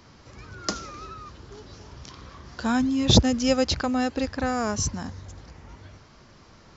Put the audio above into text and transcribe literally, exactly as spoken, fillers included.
конечно девочка моя прекрасная